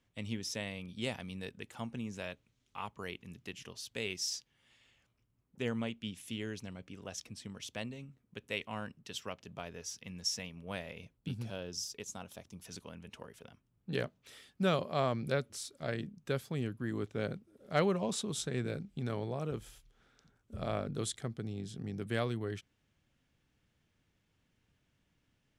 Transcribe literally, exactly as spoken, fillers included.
And he was saying, yeah, I mean, the, the companies that operate in the digital space, there might be fears and there might be less consumer spending, but they aren't disrupted by this in the same way because mm-hmm. it's not affecting physical inventory for them. Yeah. No, um, that's I definitely agree with that. I would also say that, you know, a lot of uh, those companies, I mean, the valuation